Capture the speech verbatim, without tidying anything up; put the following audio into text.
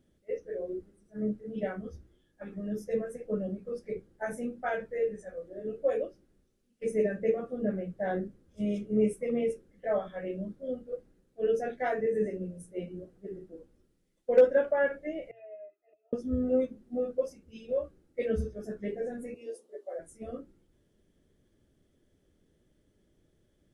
pero hoy precisamente miramos algunos temas económicos que hacen parte del desarrollo de los juegos, que serán tema fundamental en, en este mes que trabajaremos juntos con los alcaldes desde el Ministerio del Deporte. Por otra parte, eh, es muy, muy positivo que nuestros atletas han seguido su preparación.